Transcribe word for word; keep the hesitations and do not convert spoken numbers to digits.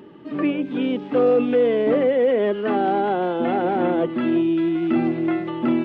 बीजी तो मेरा जी।